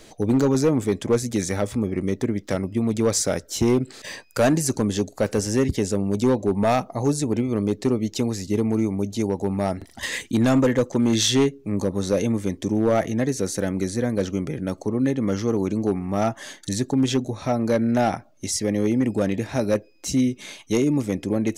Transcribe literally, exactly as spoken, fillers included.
ubu ingabo za M vingt-trois zigeze hafi mu birometero bitanu by'umujyi wa Sake kandi zikomeje gukataza zerekeza mu mujyi wa Goma aho zibura ibirometero bike ngo zigere muri uyu mujyi wa Goma. Intambara irakomeje, ingabo za M vingt-trois intare za Sarambwe zirangajwe imbere na Colonel Major Wiringoma zikomeje guhangana isibaniro y'imirwanire hagati ya M vingt-trois ndetse